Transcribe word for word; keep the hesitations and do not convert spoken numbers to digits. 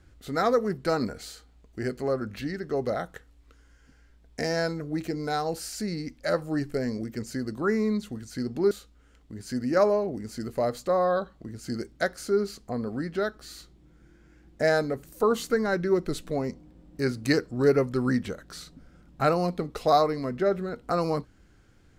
So now that we've done this, we hit the letter G to go back, and we can now see everything. We can see the greens, we can see the blues, we can see the yellow, we can see the five star, we can see the X's on the rejects. And the first thing I do at this point is get rid of the rejects. I don't want them clouding my judgment. I don't want